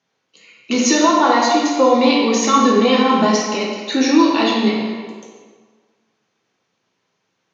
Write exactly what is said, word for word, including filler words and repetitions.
Il sera par la suite formé au sein de Meyrin Basket, toujours à Genève.